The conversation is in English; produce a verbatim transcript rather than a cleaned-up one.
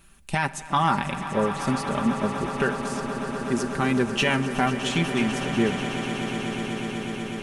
Cat's eye, or sunstone of the Turks, is a kind of gem found chiefly in Siberia.